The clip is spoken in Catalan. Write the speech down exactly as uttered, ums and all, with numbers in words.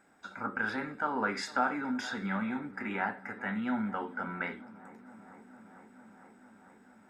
Representen la història d'un senyor i un criat que tenia un deute amb ell.